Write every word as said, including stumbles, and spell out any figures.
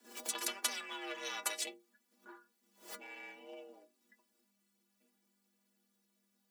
삼각형만 해야 되지?